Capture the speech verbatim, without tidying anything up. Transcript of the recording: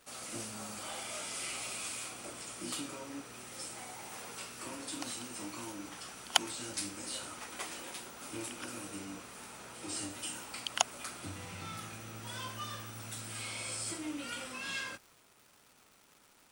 已经講講咗這麼少嘅廣告，冇晒入面嘅茶，我喺外邊冇晒唔見。